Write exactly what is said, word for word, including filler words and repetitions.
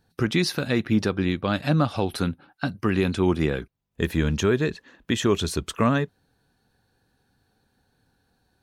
Produced for A P W by Emma Holton at Brilliant Audio. If you enjoyed it, be sure to subscribe,